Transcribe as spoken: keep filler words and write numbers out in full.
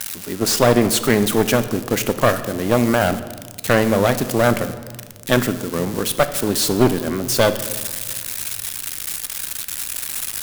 The sliding screens were gently pushed apart, and a young man, carrying a lighted lantern, entered the room, respectfully saluted him, and said,